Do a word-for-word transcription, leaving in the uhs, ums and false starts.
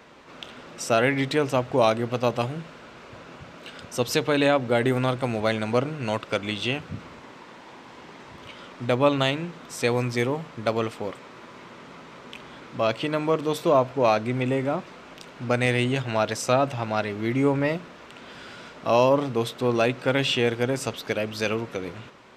सारे डिटेल्स आपको आगे बताता हूँ। सबसे पहले आप गाड़ी ओनर का मोबाइल नंबर नोट कर लीजिए, double nine seven zero double four. बाकी नंबर दोस्तों आपको आगे मिलेगा। बने रहिए हमारे साथ हमारे वीडियो में, और दोस्तों लाइक करें, शेयर करें, सब्सक्राइब ज़रूर करें।